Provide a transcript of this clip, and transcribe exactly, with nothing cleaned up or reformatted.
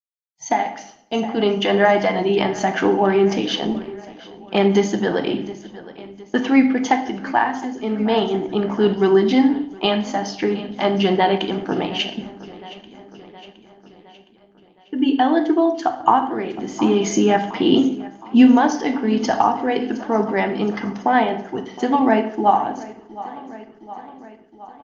sex, including gender identity and sexual orientation, and disability. The three protected classes in Maine include religion, ancestry, and genetic information. To be eligible to operate the C A C F P, you must agree to operate the program in compliance with civil rights laws